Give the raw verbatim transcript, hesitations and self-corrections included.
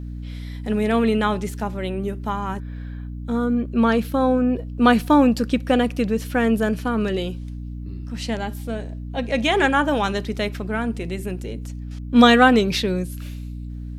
and we're only now discovering new paths. Um, my phone, my phone to keep connected with friends and family. Mm. Gosh, yeah, that's uh, again another one that we take for granted, isn't it? My running shoes.